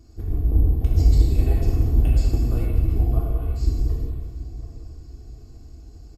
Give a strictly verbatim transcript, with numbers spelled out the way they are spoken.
Seems to be an excellent, excellent play for fullback race.